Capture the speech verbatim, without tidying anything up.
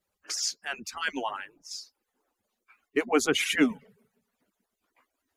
and timelines. It was a shoe.